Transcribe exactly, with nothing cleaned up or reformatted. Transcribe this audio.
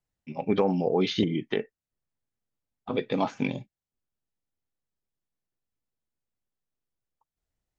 うどんも美味しい言うて食べてますね。